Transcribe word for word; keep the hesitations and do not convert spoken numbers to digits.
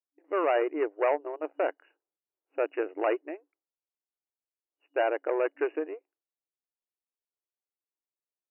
a variety of well-known effects, such as lightning, static electricity,